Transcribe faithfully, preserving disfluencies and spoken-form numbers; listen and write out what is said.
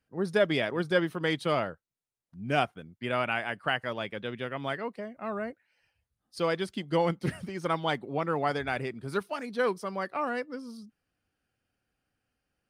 Where's Debbie at? Where's Debbie from H R? Nothing, you know, and I, I crack a like a Debbie joke. I'm like, okay, all right. So I just keep going through these and I'm like wondering why they're not hitting because they're funny jokes. I'm like, all right, this is